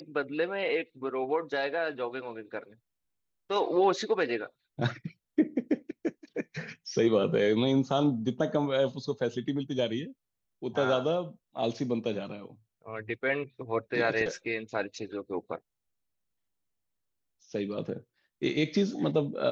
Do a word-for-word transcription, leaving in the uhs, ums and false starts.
बदले में एक रोबोट जाएगा जॉगिंग वॉगिंग करने, तो वो उसी को भेजेगा। सही बात है। मैं इंसान जितना कम उसको फैसिलिटी मिलती जा रही है उतना हाँ, ज्यादा आलसी बनता जा रहा है वो। और डिपेंड होते जा रहे हैं अच्छा, इसके इन सारी चीजों के ऊपर। सही बात है। ए, एक चीज मतलब